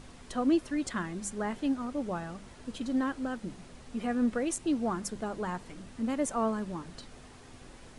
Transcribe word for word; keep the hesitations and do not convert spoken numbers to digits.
told me three times, laughing all the while, that you did not love me. You have embraced me once without laughing, and that is all I want.